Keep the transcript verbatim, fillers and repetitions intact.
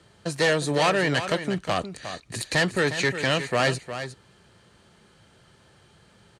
As there is water in a cooking pot, the temperature cannot rise